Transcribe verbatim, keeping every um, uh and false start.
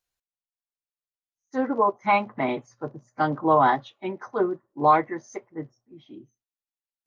Suitable tank mates for the skunk loach include larger cichlid species.